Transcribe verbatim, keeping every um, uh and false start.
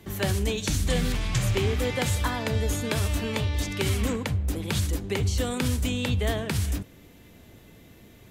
Vernichten, als wäre das alles noch nicht genug. Der rechte Bild schon wieder.